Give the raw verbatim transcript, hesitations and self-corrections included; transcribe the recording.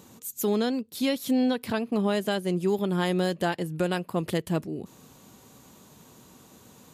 Zonen, Kirchen, Krankenhäuser, Seniorenheime, da ist Böllern komplett tabu.